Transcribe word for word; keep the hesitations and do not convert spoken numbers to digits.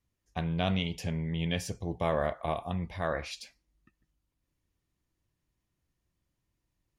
and Nuneaton Municipal Borough are unparished.